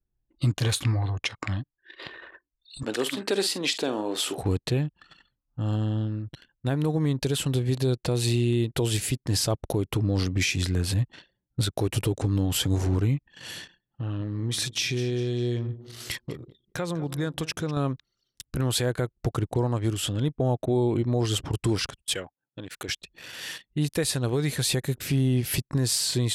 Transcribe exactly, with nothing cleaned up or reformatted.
интересно мога да очакваме. Ме доста интересни неща има в слуховете. Uh, най-много ми е интересно да видя тази, този фитнес ап, който може би ще излезе, за който толкова много се говори. Uh, мисля, че казвам го от гледна точка на примерно сега как покрай коронавируса, нали, по-малко и можеш да спортуваш като цяло, нали, вкъщи. И те се навъдиха всякакви фитнес